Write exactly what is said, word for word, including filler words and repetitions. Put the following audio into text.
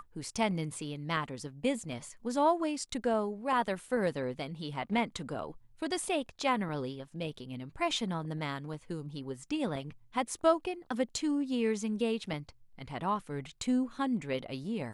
whose tendency in matters of business was always to go rather further than he had meant to go, for the sake generally of making an impression on the man with whom he was dealing, had spoken of a two years' engagement, and had offered two hundred a year.